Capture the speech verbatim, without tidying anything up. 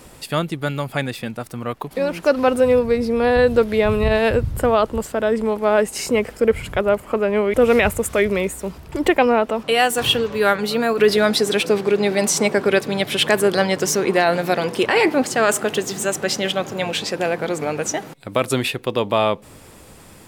świąt i będą fajne święta w tym roku. Ja na przykład bardzo nie lubię zimy, dobija mnie cała atmosfera zimowa, jest śnieg, który przeszkadza w chodzeniu i to, że miasto stoi w miejscu. I czekam na lato. Ja zawsze lubiłam zimę, urodziłam się zresztą w grudniu, więc śnieg akurat mi nie przeszkadza, dla mnie to są idealne warunki. A jakbym chciała skoczyć w zaspę śnieżną, to nie muszę się daleko rozglądać, nie? Bardzo mi się podoba